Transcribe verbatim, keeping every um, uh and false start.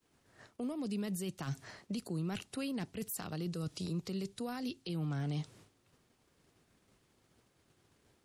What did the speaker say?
Un uomo di mezza età, di cui Mark Twain apprezzava le doti intellettuali e umane.